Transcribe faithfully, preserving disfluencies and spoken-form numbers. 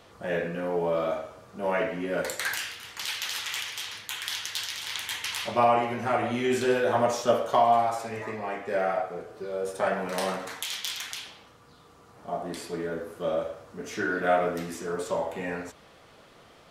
I had no uh, no idea about even how to use it, how much stuff costs, anything like that. But uh, as time went on, obviously I've uh, matured out of these aerosol cans.